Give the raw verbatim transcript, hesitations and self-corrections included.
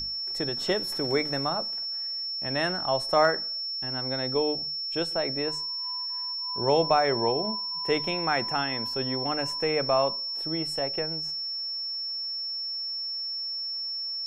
to the chips to wake them up, and then I'll start, and I'm gonna go just like this, row by row, taking my time. So you want to stay about three seconds.